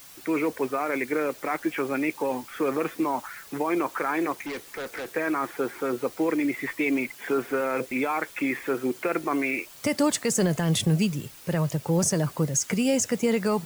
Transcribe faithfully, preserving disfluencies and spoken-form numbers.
tu že opozarjali, gre praktično za neko svojevrstno vojno krajino, ki je prepletena s, s zapornimi sistemi, s, z jarki, s, z utrdbami. Te točke se natančno vidi, prav tako se lahko razkrije, iz katerega